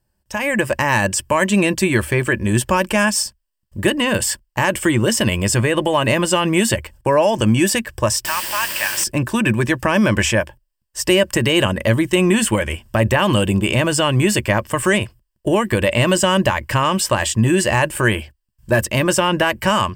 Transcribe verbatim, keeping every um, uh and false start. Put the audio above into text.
Tired of ads barging into your favorite news podcasts? Good news. Ad-free listening is available on Amazon Music for all the music plus top podcasts included with your Prime membership. Stay up to date on everything newsworthy by downloading the Amazon Music app for free or go to amazon.com slash news ad free. That's amazon.com